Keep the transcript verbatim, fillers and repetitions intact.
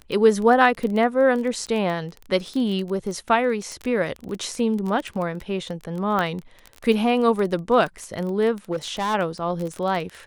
It was what I could never understand, that he, with his fiery spirit, which seemed much more impatient than mine, could hang over the books and live with shadows all his life.